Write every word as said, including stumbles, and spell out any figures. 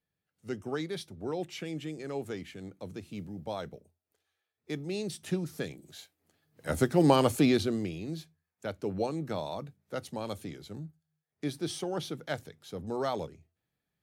the greatest world-changing innovation of the Hebrew Bible. It means two things. Ethical monotheism means that the one God, that's monotheism, is the source of ethics, of morality.